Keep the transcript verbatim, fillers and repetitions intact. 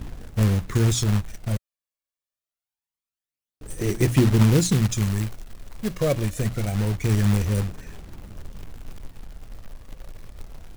or a person. Uh, if you've been listening to me, you probably think that I'm okay in the head.